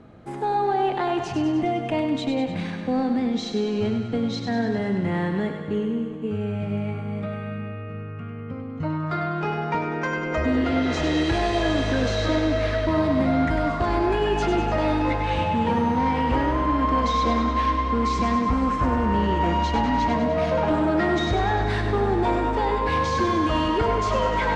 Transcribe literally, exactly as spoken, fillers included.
所谓爱情的感觉，我们是缘分少了那么一点。你眼睛有多深，我能够还你几分？用爱有多深，不想辜负你的真诚，不能舍，不能分，是你用情太。